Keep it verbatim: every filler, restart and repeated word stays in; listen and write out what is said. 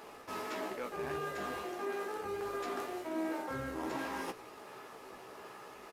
You okay?